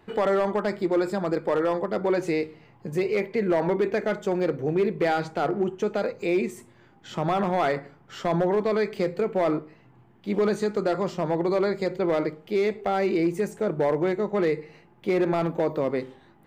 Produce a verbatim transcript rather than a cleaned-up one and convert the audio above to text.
পরের অঙ্কটা কি বলেছে, আমাদের পরের অঙ্কটা বলেছে যে একটি লম্ববৃত্তাকার চোঙের ভূমির ব্যাস তার উচ্চতার এইচ সমান হয় সমগ্র তলের ক্ষেত্রফল কি বলেছে। তো দেখো সমগ্র তলের ক্ষেত্রফল কে পাই এইচ স্কোয়ার বর্গ একক হলে কে এর মান কত হবে।